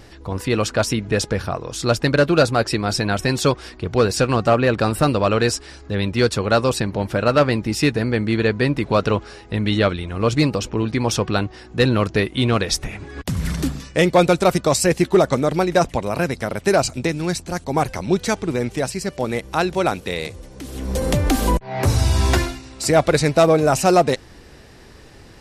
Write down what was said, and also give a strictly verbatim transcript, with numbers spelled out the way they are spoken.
con cielos casi despejados. Las temperaturas máximas en ascenso, que puede ser notable, alcanzando valores de veintiocho grados en Ponferrada, veintisiete en Bembibre, veinticuatro en Villablino. Los vientos, por último, soplan del norte y noreste. En cuanto al tráfico, se circula con normalidad por la red de carreteras de nuestra comarca. Mucha prudencia si se pone al volante. Se ha presentado en la sala de